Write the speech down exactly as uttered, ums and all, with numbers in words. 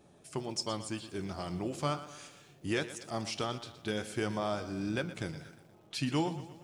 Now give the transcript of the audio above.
fünfundzwanzig in Hannover. Jetzt am Stand der Firma Lemken. Thilo,